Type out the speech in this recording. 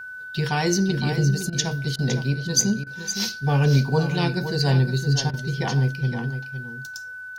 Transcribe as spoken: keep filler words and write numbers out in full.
Die Reise mit ihren wissenschaftlichen Ergebnissen waren die Grundlage für seine wissenschaftliche Anerkennung.